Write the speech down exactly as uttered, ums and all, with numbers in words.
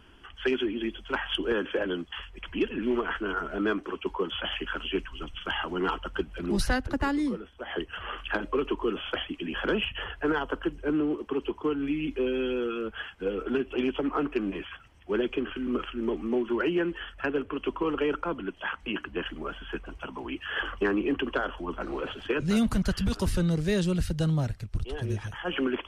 سيد رئيسي تطرح سؤال فعلا كبير. اليوم احنا امام بروتوكول صحي خرجت وزاره الصحه، وانا اعتقد انه البروتوكول الصحي هالبروتوكول الصحي اللي خرج انا اعتقد انه بروتوكول اللي اللي طمأنت الناس، ولكن في في موضوعيا هذا البروتوكول غير قابل للتحقيق داخل مؤسساتنا التربويه. يعني انتم تعرفوا وضع المؤسسات، لا يمكن تطبيقه في النرويج ولا في الدنمارك البروتوكول. يعني حجم